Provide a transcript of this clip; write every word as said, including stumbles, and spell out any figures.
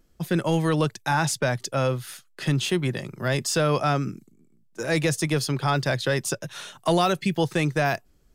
often overlooked aspect of contributing, right? So um, I guess to give some context, right? So a lot of people think that